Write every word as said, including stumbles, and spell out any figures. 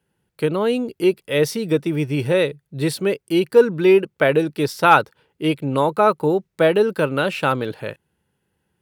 Canoeing एक ऐसी गतिविधि है जिसमें एकल ब्लेड पैडल के साथ एक नौका को पैडल करना शामिल है।